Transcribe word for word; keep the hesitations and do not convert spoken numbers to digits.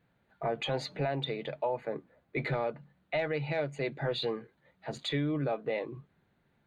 are transplanted often because every healthy person has to love them.